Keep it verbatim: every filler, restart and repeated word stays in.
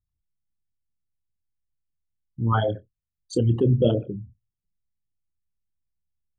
Ouais, ça m'étonne pas, quoi.